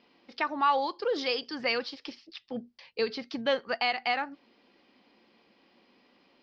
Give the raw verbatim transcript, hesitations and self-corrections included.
tive que arrumar outros jeitos, aí eu tive que, tipo, eu tive que... Dan- era, era